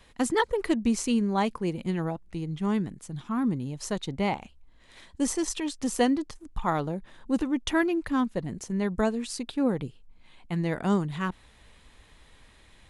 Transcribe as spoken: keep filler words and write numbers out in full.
As nothing could be seen likely to interrupt the enjoyments and harmony of such a day, the sisters descended to the parlor with a returning confidence in their brother's security and their own happiness.